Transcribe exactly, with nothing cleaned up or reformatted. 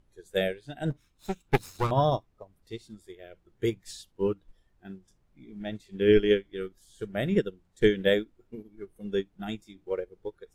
because there isn't, and such bizarre competitions they have. The Big Spud, and you mentioned earlier, you know, so many of them turned out from the ninety whatever book